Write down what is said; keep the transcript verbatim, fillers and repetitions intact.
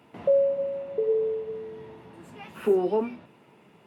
Forum